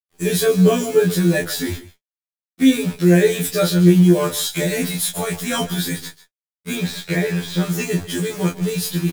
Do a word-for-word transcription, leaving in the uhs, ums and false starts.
There's a moment, Alexei. Being brave doesn't mean you aren't scared, it's quite the opposite. Being scared of something and doing what needs to be